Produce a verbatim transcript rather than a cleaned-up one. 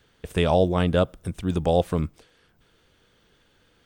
if they all lined up and threw the ball from